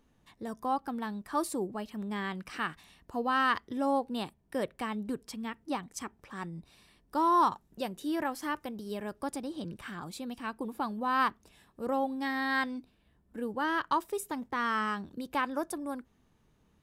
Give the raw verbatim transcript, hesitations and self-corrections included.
แล้วก็กำลังเข้าสู่วัยทำงานค่ะเพราะว่าโลกเนี่ยเกิดการหยุดชะงักอย่างฉับพลันก็อย่างที่เราทราบกันดีเราก็จะได้เห็นข่าวใช่ไหมคะคุณผู้ฟังว่าโรงงานหรือว่าออฟฟิศต่างๆมีการลดจำนวน